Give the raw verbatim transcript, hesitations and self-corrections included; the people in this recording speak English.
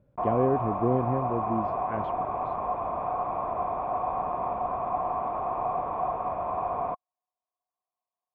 Galliard had brilliant handled these aspects.